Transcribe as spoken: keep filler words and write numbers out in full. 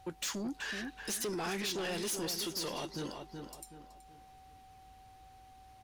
Wozu ist dem magischen Realismus zuzuordnen?